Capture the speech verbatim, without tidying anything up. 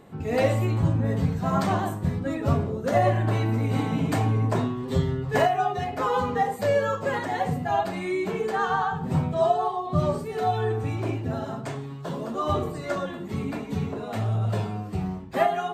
que si tú me dejas no iba a poder vivir, pero me he convencido que en esta vida todo se olvida, todo se olvida.